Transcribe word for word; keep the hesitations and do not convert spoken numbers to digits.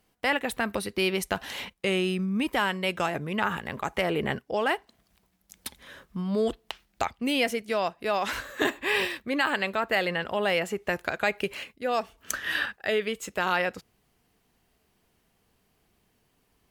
pelkästään positiivista, ei mitään negaa ja minä hänen kateellinen ole, mutta niin ja sit joo, joo, minä hänen kateellinen ole ja sitten kaikki, joo, ei vitsi tämä ajatus.